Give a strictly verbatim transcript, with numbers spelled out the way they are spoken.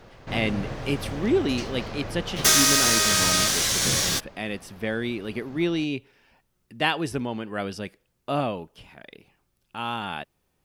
And it's really, like, it's such a humanizing moment with the band, and it's very, like, it really, that was the moment where I was like, okay, ah,